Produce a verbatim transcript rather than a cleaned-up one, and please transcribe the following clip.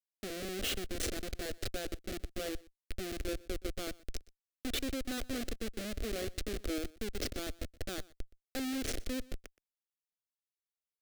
emotions and had tried to be polite to get to the box. And she did not want to be impolite to a girl who was not a cop. And Miss Fitz